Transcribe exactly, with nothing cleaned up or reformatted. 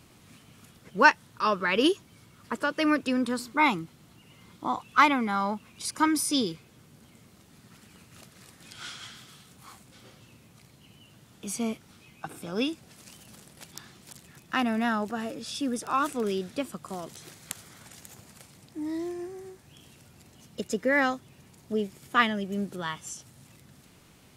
What, already? I thought they weren't due until spring. Well, I don't know. Just come see. Is it a filly? I don't know, but she was awfully difficult. Uh, it's a girl. We've finally been blessed.